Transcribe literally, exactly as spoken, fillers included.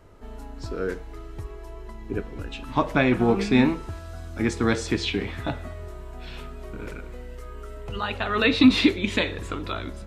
So, bit of a legend. Hot babe walks in, I guess the rest's history. uh, like our relationship, you say that sometimes.